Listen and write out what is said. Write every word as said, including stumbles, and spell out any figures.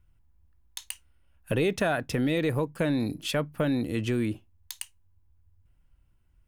Reta temerre hokkan cappan e jowi.